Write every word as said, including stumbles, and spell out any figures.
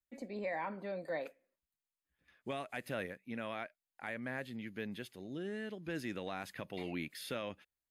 to be here. I'm doing great. Well, I tell you, you know, I, I imagine you've been just a little busy the last couple of weeks. So